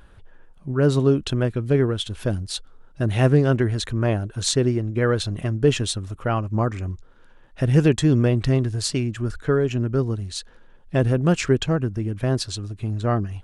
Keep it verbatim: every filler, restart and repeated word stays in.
resolute to make a vigorous defense, and having under his command a city and garrison ambitious of the crown of martyrdom, had hitherto maintained the siege with courage and abilities, and had much retarded the advances of the king's army.